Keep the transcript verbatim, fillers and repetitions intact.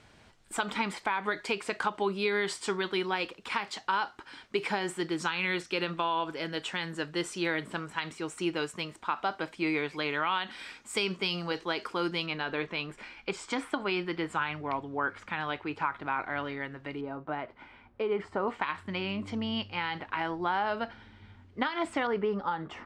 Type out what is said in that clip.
Sometimes fabric takes a couple years to really like catch up because the designers get involved in the trends of this year, and sometimes you'll see those things pop up a few years later on. Same thing with like clothing and other things. It's just the way the design world works, kind of like we talked about earlier in the video, but it is so fascinating to me, and I love not necessarily being on